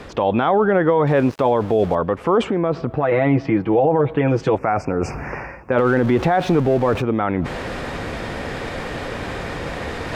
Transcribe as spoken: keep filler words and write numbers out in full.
Installed. Now we're going to go ahead and install our bull bar, but first we must apply anti-seize to all of our stainless steel fasteners that are going to be attaching the bull bar to the mounting.